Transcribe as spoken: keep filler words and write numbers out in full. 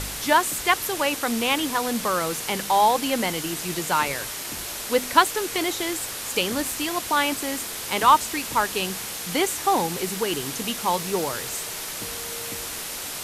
Just steps away from Nanny Helen Burroughs and all the amenities you desire. With custom finishes, stainless steel appliances, and off-street parking, this home is waiting to be called yours.